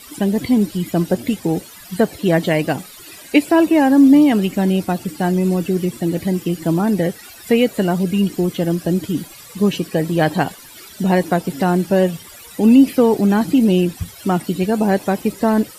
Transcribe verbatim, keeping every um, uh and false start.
संगठन की संपत्ति को जब्त किया जाएगा। इस साल के आरंभ में अमेरिका ने पाकिस्तान में मौजूद इस संगठन के कमांडर सैयद सलाहुद्दीन को चरमपंथी घोषित कर दिया था। भारत पाकिस्तान पर उन्नीस सौ उनासी में माफ कीजिएगा भारत पाकिस्तान